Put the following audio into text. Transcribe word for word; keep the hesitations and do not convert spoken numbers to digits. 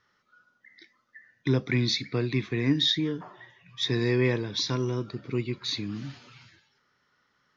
La principal diferencia se debe a las salas de proyección.